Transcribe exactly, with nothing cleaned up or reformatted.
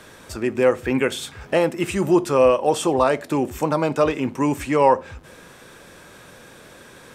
with their fingers. And if you would uh, also like to fundamentally improve your